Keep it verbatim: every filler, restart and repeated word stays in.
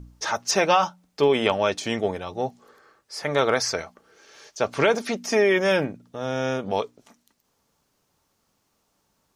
자체가 또 이 영화의 주인공이라고 생각을 했어요. 자, 브래드 피트는 음, 뭐